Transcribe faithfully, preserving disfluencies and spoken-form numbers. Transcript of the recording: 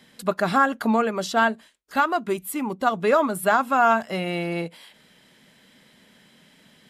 בקהל, כמו למשל, כמה ביצים מותר ביום, אז זהבה...